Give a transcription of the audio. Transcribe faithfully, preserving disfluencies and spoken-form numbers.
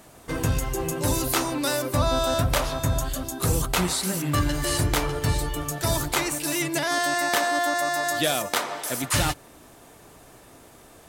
Uzun men var Koch Kisliness Koch Kisliness Yo, every time